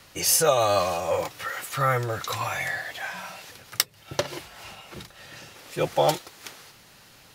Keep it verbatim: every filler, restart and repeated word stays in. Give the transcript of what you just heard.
So, primer required. Fuel pump.